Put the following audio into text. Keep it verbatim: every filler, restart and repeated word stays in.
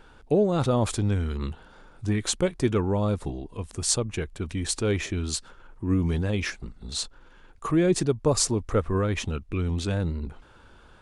All that afternoon, the expected arrival of the subject of Eustatia's ruminations created a bustle of preparation at Bloom's End.